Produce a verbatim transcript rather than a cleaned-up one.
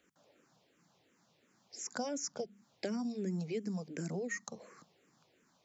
Сказка там на неведомых дорожках.